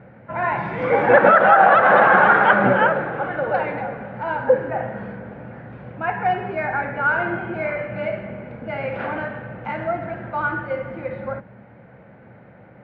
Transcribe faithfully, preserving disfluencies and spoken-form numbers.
All right. um, my friends here are dying to hear Vic say one of Edward's responses to a short